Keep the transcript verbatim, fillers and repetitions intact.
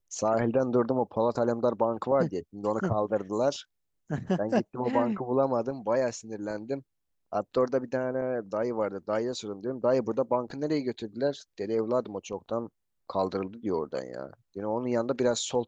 Sahilden durdum, o Polat Alemdar Bankı var diye. Şimdi onu kaldırdılar. Ben gittim, o bankı bulamadım. Bayağı sinirlendim. Hatta orada bir tane dayı vardı. Dayıya sordum, diyorum. Dayı, burada bankı nereye götürdüler? Dedi evladım, o çoktan kaldırıldı diyor oradan ya. Yine onun yanında biraz sol